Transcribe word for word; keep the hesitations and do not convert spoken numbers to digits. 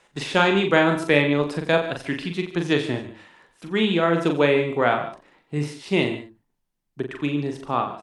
The shiny brown spaniel took up a strategic position, three yards away and growled, his chin between his paws.